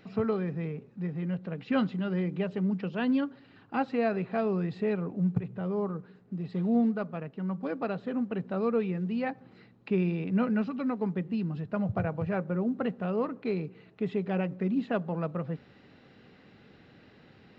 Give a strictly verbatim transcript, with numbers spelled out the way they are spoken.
no solo desde, desde nuestra acción, sino desde que hace muchos años, ACE ha dejado de ser un prestador de segunda para quien no puede, para ser un prestador hoy en día que no, nosotros no competimos, estamos para apoyar, pero un prestador que, que se caracteriza por la profesión